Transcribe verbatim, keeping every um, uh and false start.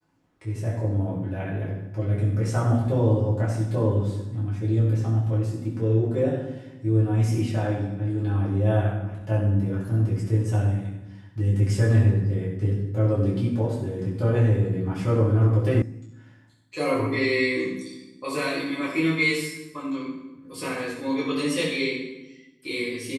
que esa es como la, la, por la que empezamos todos, o casi todos, la mayoría empezamos por ese tipo de búsqueda, y bueno, ahí sí ya hay, hay una variedad bastante, bastante extensa de, de detecciones, de, de, de, perdón, de equipos, de detectores de, de mayor o menor potencia. Claro, porque, o sea, me imagino que es cuando, o sea, es como que potencia que, que si